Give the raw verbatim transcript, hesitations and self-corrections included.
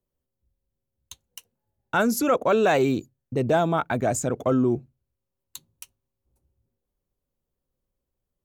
An zura ƙwallaye da dama a gasar ƙwallo.